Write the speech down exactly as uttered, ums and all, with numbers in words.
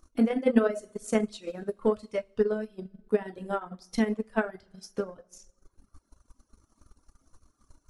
and then the noise of the sentry on the quarter-deck below him, grounding arms, turned the current of his thoughts.